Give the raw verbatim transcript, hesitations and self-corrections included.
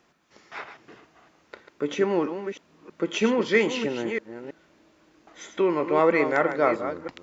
почему почему женщины стонут во время оргазма?